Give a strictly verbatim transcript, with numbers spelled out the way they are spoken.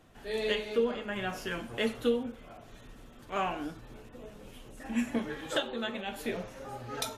Es tu imaginación, es tu, um, es tu imaginación.